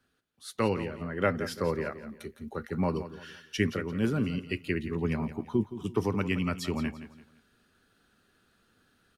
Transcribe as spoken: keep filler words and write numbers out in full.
storia, una grande storia che in qualche modo c'entra con Nesami e che vi proponiamo sotto forma di animazione.